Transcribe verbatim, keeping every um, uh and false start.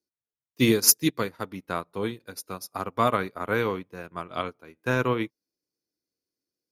Ties tipaj habitatoj estas arbaraj areoj de malaltaj teroj